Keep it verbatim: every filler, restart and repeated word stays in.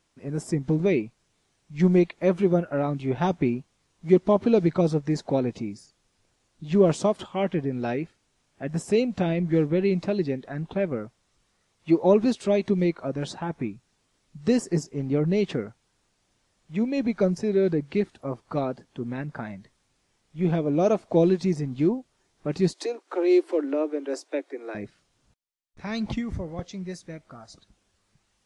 in a simple way. You make everyone around you happy. You are popular because of these qualities. You are soft-hearted in life. At the same time, you are very intelligent and clever. You always try to make others happy. This is in your nature. You may be considered a gift of God to mankind. You have a lot of qualities in you, but you still crave for love and respect in life. Thank you for watching this webcast.